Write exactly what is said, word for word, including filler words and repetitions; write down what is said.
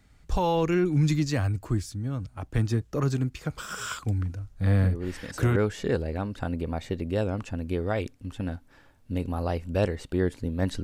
펄을 움직이지 않고 있으면 앞에 이제 떨어지는 피가 막 옵니다. 예. It's real shit. Like I'm trying to get my shit together. I'm trying to get right. I'm trying to make my life better spiritually, mentally.